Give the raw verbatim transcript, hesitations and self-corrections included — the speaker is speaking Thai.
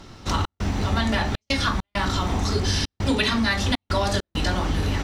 แล้วมันแบบไม่ใช่ครั้งแรกค่ะหมอคือหนูไปทำงานที่ไหนก็เจอนี้ตลอดเลยอะ